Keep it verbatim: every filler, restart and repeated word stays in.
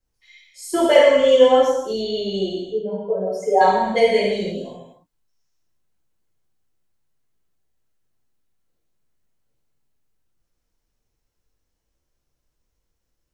súper unidos y, y nos conocíamos desde niños.